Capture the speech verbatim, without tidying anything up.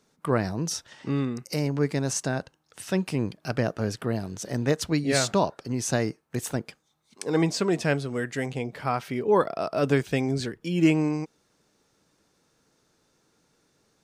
grounds, mm. and we're going to start thinking about those grounds. And that's where you yeah. stop and you say, let's think. And I mean, so many times when we're drinking coffee or uh, other things or eating